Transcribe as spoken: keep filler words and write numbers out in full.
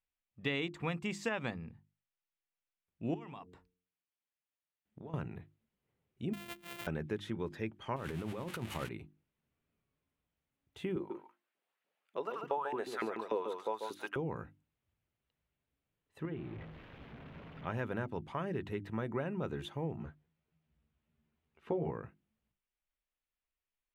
Day twenty-seven. Warm-up. one. You on it that she will take part in a welcome party. two. A little boy in his summer clothes closes the door. three. I have an apple pie to take to my grandmother's home. four.